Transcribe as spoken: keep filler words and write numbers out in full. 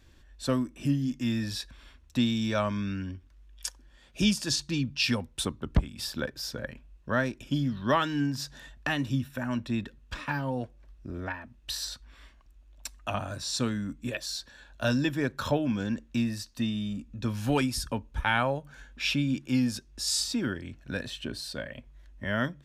So he is the um, he's the Steve Jobs of the piece, let's say, right? He runs and he founded Pal Labs. Uh, so yes, Olivia Colman is the the voice of Pal. She is Siri, let's just say, you know.